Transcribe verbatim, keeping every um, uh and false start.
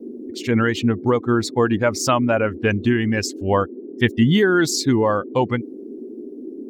next generation of brokers, or do you have some that have been doing this for fifty years who are open